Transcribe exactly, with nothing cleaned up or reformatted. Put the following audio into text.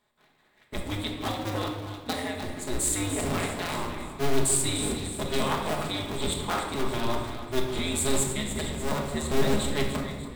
If we can unlock the heavens and see it right now, we would see what the author of Hebrews is talking about with Jesus and his work, his ministry.